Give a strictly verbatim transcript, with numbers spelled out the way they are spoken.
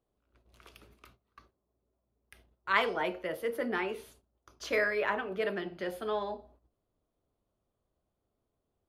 I like this. It's a nice cherry. I don't get a medicinal